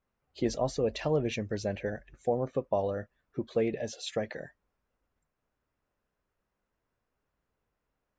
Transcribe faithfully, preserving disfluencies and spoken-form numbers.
He is also a television presenter and former footballer who played as a striker.